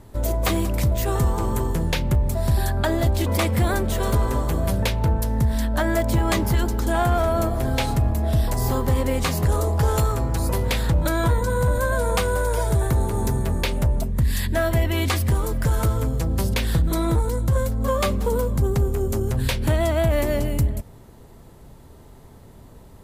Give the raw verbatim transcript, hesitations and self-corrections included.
Take control. I let you take control. I let you in too close. So baby, just go ghost. Mm-hmm. Now baby, just go ghost. Mm-hmm. Hey.